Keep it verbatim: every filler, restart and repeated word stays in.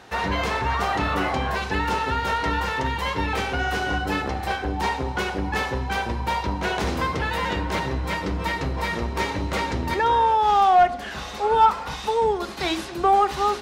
Lord, what fools this mortal